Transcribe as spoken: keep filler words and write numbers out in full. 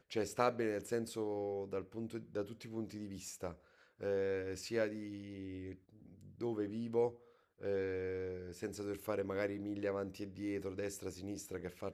Cioè stabile nel senso dal punto- da tutti i punti di vista, eh, sia di dove vivo, eh, senza dover fare magari miglia avanti e dietro, destra, sinistra, che fa